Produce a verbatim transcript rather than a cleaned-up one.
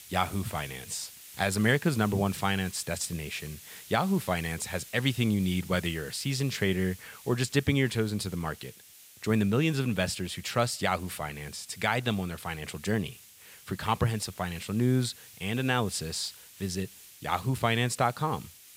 Yahoo Finance. As America's number one finance destination, Yahoo Finance has everything you need, whether you're a seasoned trader or just dipping your toes into the market. Join the millions of investors who trust Yahoo Finance to guide them on their financial journey. For comprehensive financial news and analysis, visit yahoo finance dot com.